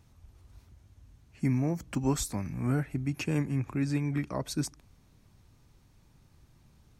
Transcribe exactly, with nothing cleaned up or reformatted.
He moved to Boston, where he became increasingly obsessed